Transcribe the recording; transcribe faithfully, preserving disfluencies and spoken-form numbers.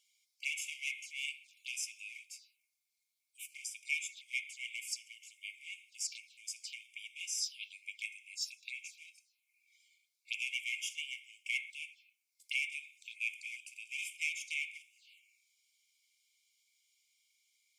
D C weekly, D C night. Of course, the page directory leaves the room for memory. This can cause a T O B mess when you begin an S D page with. And then eventually you will get the data and then go to the leaf page table.